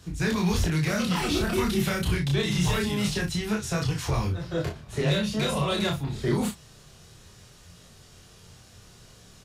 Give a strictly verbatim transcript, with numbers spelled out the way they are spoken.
Vous savez, Bobo, c'est le gars qui, à chaque fois qu'il fait un truc, il prend une initiative, c'est un truc foireux. C'est hallucinant. C'est ouf.